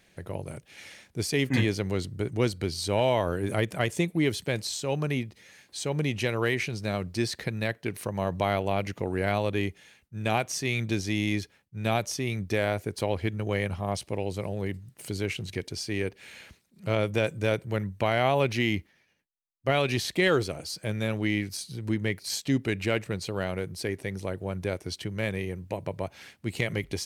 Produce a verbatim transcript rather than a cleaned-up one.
like all that. The safetyism was was bizarre. I I think we have spent so many so many generations now disconnected from our biological reality, not seeing disease, not seeing death. It's all hidden away in hospitals, and only physicians get to see it. Uh, that that when biology biology scares us, and then we we make stupid judgments around it and say things like one death is too many, and blah blah blah. We can't make